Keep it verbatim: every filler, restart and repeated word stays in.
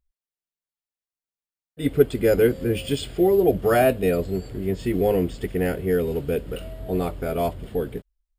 Put together. There's just four little brad nails, and you can see one of them sticking out here a little bit, but I'll knock that off before it gets